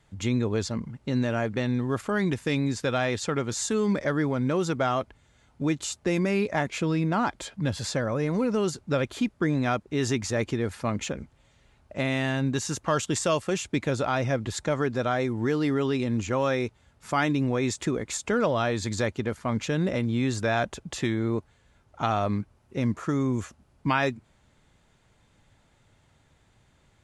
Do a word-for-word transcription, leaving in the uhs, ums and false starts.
jingoism, in that I've been referring to things that I sort of assume everyone knows about, which they may actually not necessarily. And one of those that I keep bringing up is executive function. And this is partially selfish because I have discovered that I really, really enjoy finding ways to externalize executive function and use that to um, improve my